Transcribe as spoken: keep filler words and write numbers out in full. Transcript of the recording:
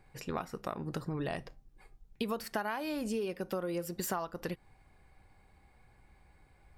если вас это вдохновляет. И вот вторая идея, которую я записала, которая